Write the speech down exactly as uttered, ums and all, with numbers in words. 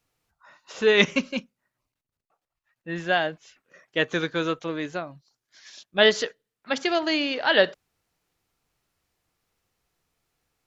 Sim, exato. Que é tudo que usa a televisão. Mas, mas tive ali, olha,